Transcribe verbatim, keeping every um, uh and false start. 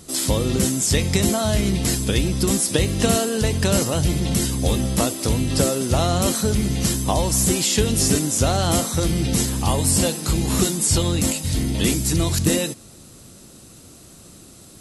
Vollen Säcken ein, bringt uns Bäcker Leckereien und packt unter Lachen aus die schönsten Sachen. Außer Kuchenzeug bringt noch der